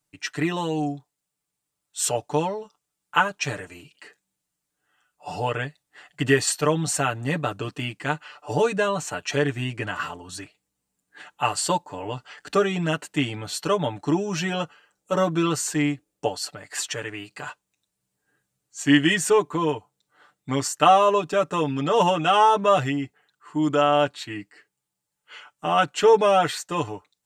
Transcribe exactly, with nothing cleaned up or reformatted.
krylov, sokol a červík. Hore, kde strom sa neba dotýka, hojdal sa červík na haluzi. A sokol, ktorý nad tým stromom krúžil, robil si posmech z červíka. Si vysoko, no stálo ťa to mnoho námahy, chudáčik. A čo máš z toho?